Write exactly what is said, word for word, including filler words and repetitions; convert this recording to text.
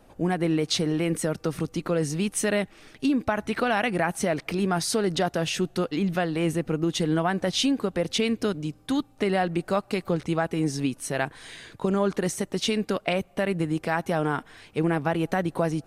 una delle eccellenze ortofrutticole svizzere. In particolare, grazie al clima soleggiato e asciutto, il Vallese produce il novantacinque per cento di tutte le albicocche coltivate in Svizzera, con oltre settecento ettari dedicati a una, e una varietà di quasi